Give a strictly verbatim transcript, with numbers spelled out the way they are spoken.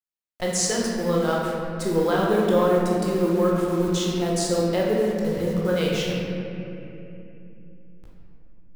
and sensible enough to allow their daughter to do the work for which she had so evident an inclination.